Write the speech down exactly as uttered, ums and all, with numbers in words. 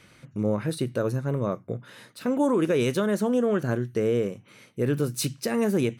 뭐 할 수 있다고 생각하는 것 같고 참고로 우리가 예전에 성희롱을 다룰 때 예를 들어서 직장에서 예,